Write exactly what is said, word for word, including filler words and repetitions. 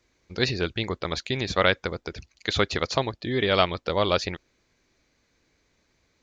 On tõsiselt pingutamas kinnisvaraettevõtted, kes otsivad samuti üürielamute vallas investeerimiseks.